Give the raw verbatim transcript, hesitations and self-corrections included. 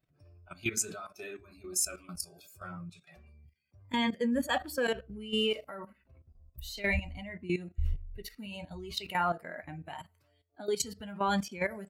Um, he was adopted when he was seven months old from Japan. And in this episode, we are sharing an interview between Alicia Gallagher and Beth. Alicia's been a volunteer with